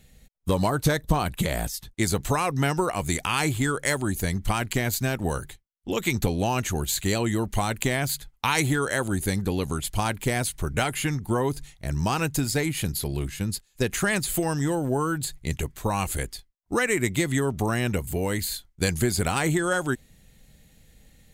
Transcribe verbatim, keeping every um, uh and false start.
The MarTech Podcast is a proud member of the I Hear Everything Podcast Network. Looking to launch or scale your podcast? I Hear Everything delivers podcast production, growth, and monetization solutions that transform your words into profit. Ready to give your brand a voice? Then visit I Hear Everything.